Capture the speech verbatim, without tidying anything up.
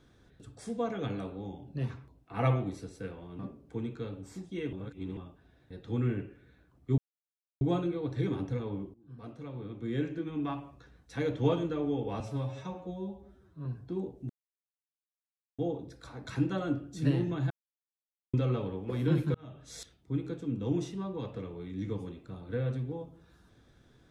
쿠바를 가려고 네. 알아보고 있었어요. 어? 보니까 후기에 돈을 요구하는 경우가 되게 많더라고요. 많더라고요. 뭐 예를 들면 막 자기가 도와준다고 와서 하고 음. 또 뭐 가, 간단한 질문만 네. 해달라고 그러고 막 이러니까 보니까 좀 너무 심한 것 같더라고요. 읽어보니까. 그래가지고